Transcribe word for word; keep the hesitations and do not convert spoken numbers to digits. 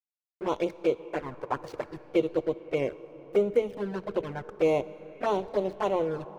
まあ、エステサロンとか私が行ってるとこって、全然そんなことがなくて、まあ、そのサロンに行っ